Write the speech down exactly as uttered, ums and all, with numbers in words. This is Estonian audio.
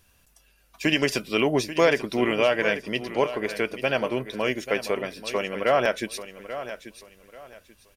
Süüdimõistetute lugusid põhjalikult uurinud ajakirjanik Dmitri Borko, kes töötab Venemaa tuntuma õiguskaitseorganisatsiooni Memorial heaks ütles